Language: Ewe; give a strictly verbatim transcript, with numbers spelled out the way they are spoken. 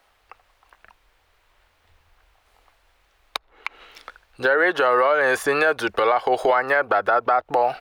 Jerry John Rawlings si nye dukplɔla xoxoa nye gbadagba kpɔ.